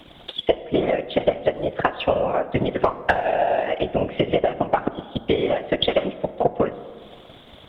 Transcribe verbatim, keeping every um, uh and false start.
qui s'appelait Challenge Administration deux mille vingt. Euh, et donc, ces élèves ont participé à ce challenge pour proposer